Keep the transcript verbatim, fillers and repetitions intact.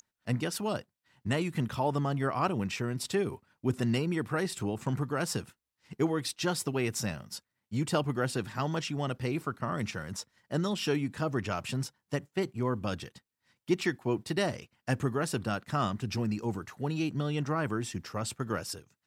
And guess what? Now you can call them on your auto insurance too with the Name Your Price tool from Progressive. It works just the way it sounds. You tell Progressive how much you want to pay for car insurance, and they'll show you coverage options that fit your budget. Get your quote today at Progressive dot com to join the over twenty-eight million drivers who trust Progressive.